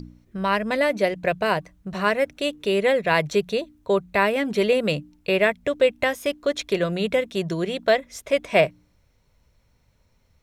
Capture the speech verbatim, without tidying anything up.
मार्मला जलप्रपात भारत के केरल राज्य के कोट्टायम जिले में एराट्टुपेट्टा से कुछ किलोमीटर की दूरी पर स्थित है।